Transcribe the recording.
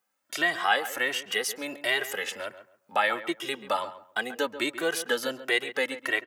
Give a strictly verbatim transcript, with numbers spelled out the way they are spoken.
इतलें हाय fresh jasmine air freshener, Biotique लिप बाम आनी the bakers dozen peri peri crack